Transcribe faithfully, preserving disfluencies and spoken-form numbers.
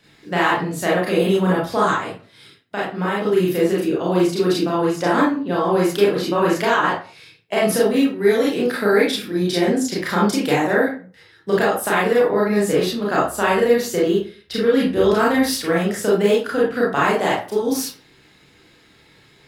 that and said, okay, anyone apply. But my belief is if you always do what you've always done, you'll always get what you've always got. And so we really encourage regions to come together, look outside of their organization, look outside of their city, to really build on their strengths so they could provide that full